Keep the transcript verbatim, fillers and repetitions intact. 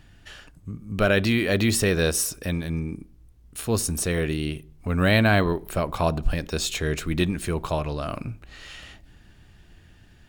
But I do I do say this in, in full sincerity. When Ray and I were, felt called to plant this church, we didn't feel called alone.